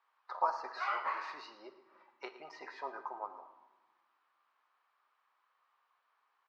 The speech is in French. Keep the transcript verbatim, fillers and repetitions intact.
trois sections de fusiliers et une section de commandement.